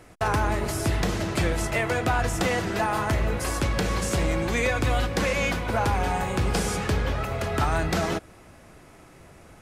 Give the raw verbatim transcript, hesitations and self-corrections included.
Cause everybody's getting lives, saying we are gonna pay the price. I know